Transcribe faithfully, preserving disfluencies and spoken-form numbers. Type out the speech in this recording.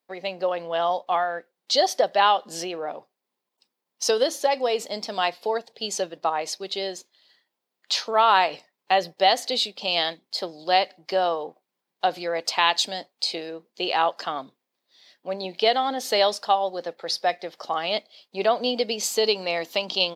everything going well, are just about zero. So this segues into my fourth piece of advice, which is try as best as you can to let go of your attachment to the outcome. When you get on a sales call with a prospective client, you don't need to be sitting there thinking,